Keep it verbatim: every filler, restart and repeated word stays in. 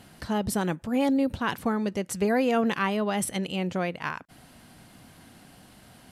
Club's on a brand new platform with its very own iOS and Android app.